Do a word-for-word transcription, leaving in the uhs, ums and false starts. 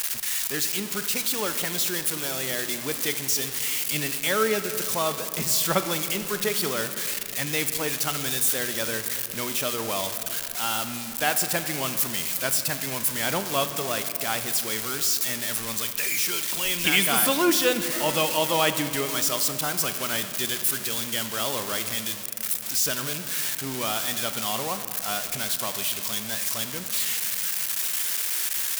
There's in particular chemistry and familiarity with Dickinson in an area that the club is struggling in particular, and they've played a ton of minutes there together, know each other well. Um, that's a tempting one for me. That's a tempting one for me. I don't love the like guy hits waivers and everyone's like they should claim that He's guy. He's the solution. Although, although I do do it myself sometimes, like when I did it for Dylan Gambrell, a right-handed centerman who uh, ended up in Ottawa. Uh, Canucks probably should have claimed that, claimed him.